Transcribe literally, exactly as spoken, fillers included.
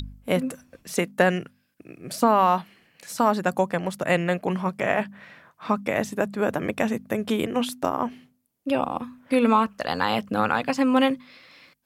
Että sitten saa, saa sitä kokemusta ennen kuin hakee, hakee sitä työtä, mikä sitten kiinnostaa. Joo, kyllä mä ajattelen näin, että ne on aika semmoinen